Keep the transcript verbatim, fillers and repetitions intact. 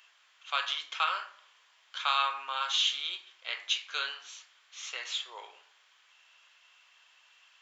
Fajitas, Kamameshi, and Chicken Casserole.